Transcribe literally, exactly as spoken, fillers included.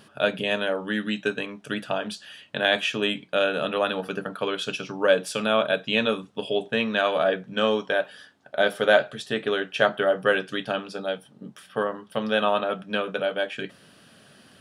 again. I reread the thing three times, and I actually uh, underline it with a different color, such as red. So now at the end of the whole thing, now I know that uh, for that particular chapter I've read it three times, and I've from from then on I know that I've actually